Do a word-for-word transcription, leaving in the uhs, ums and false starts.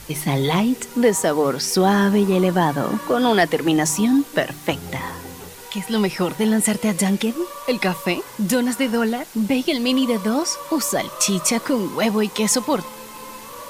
Esa light de sabor suave y elevado, con una terminación perfecta. ¿Qué es lo mejor de lanzarte a Dunkin'? ¿El café? ¿Donas de dólar? ¿Bagel mini de dos? ¿O salchicha con huevo y queso por